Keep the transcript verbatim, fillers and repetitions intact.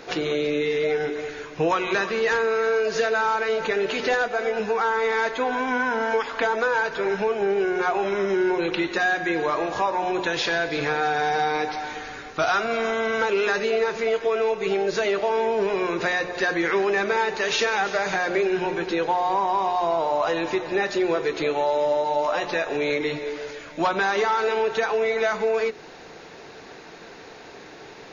هو الذي أنزل عليك الكتاب منه آيات محكمات هن أم الكتاب وأخر متشابهات فأما الذين في قلوبهم زيغ فيتبعون ما تشابه منه ابتغاء الفتنة وابتغاء تأويله وما يعلم تأويله